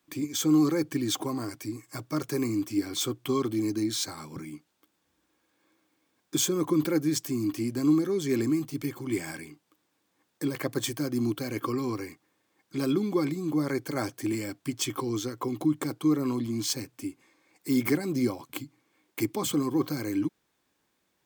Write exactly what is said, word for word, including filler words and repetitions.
sono rettili squamati appartenenti al sottordine dei sauri. Sono contraddistinti da numerosi elementi peculiari: la capacità di mutare colore, la lunga lingua retrattile e appiccicosa con cui catturano gli insetti e i grandi occhi che possono ruotare